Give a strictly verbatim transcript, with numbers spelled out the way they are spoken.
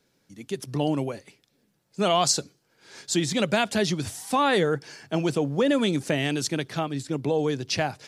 It gets blown away. Isn't that awesome? So he's going to baptize you with fire, and with a winnowing fan is going to come, and he's going to blow away the chaff.